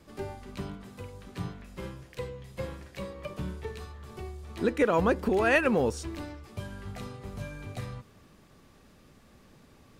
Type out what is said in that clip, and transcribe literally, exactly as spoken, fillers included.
Look at all my cool animals.